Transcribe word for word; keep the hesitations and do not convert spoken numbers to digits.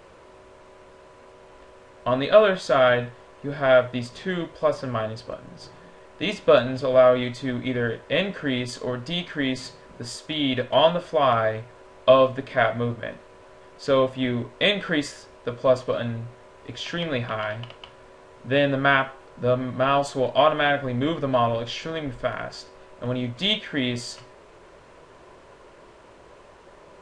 On the other side, you have these two plus and minus buttons. These buttons allow you to either increase or decrease the speed on the fly of the cat movement. So if you increase the plus button extremely high, then the map, the mouse will automatically move the model extremely fast. And when you decrease